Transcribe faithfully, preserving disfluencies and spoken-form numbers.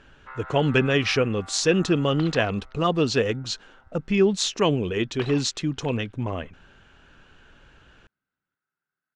The combination of sentiment and plover's eggs appealed strongly to his Teutonic mind.